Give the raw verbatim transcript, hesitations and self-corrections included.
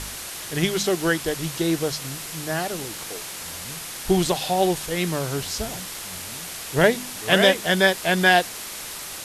And he was so great that he gave us Natalie Cole, mm-hmm. who was a Hall of Famer herself, mm-hmm. right? right? And that and that and that